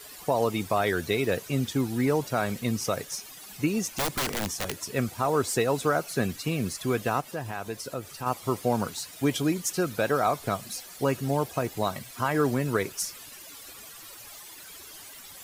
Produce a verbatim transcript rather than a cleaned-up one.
quality buyer data into real-time insights. These deeper insights empower sales reps and teams to adopt the habits of top performers, which leads to better outcomes, like more pipeline, higher win rates,